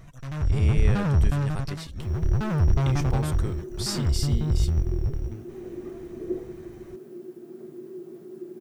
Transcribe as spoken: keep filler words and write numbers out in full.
et euh, de devenir athlétique. Et je pense que si, si, si